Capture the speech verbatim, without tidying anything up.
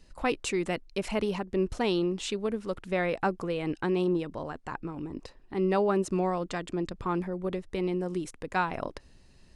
Quite true that if Hetty had been plain, she would have looked very ugly and unamiable at that moment, and no one's moral judgment upon her would have been in the least beguiled.